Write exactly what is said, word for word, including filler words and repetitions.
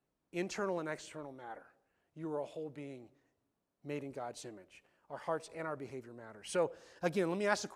Internal and external matter. You are a whole being made in God's image. Our hearts and our behavior matter. So again, let me ask the